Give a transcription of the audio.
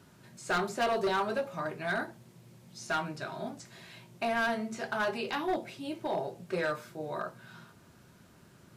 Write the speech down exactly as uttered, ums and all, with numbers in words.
Some settle down with a partner, some don't. And uh, the owl people, therefore,